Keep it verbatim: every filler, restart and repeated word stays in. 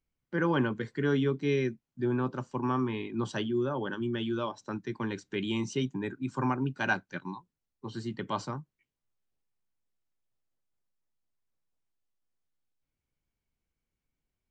Pero bueno, pues creo yo que de una u otra forma me, nos ayuda, bueno, a mí me ayuda bastante con la experiencia y tener y formar mi carácter, ¿no? No sé si te pasa.